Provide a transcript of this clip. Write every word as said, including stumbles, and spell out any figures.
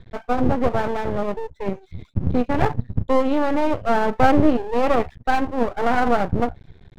अपन का जवाहरलाल नेहरू थे, ठीक है ना। तो ये मैंने दिल्ली, मेरठ, कानपुर, इलाहाबाद